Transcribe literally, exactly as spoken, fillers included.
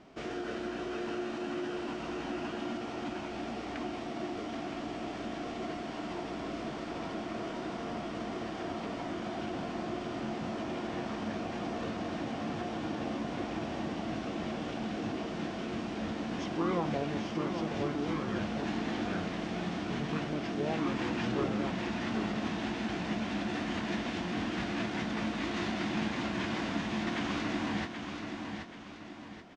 Spread them almost straight someplace in there. There's not much water in there, spread it out.